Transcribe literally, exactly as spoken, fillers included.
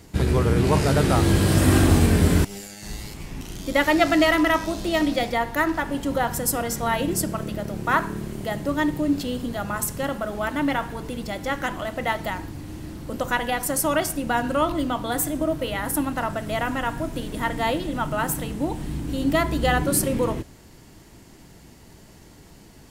Penjual dari luar nggak datang. Tidak hanya bendera merah putih yang dijajakan, tapi juga aksesoris lain seperti ketupat, gantungan kunci, hingga masker berwarna merah putih dijajakan oleh pedagang. Untuk harga aksesoris dibanderol lima belas ribu rupiah, sementara bendera merah putih dihargai lima belas ribu hingga tiga ratus ribu rupiah.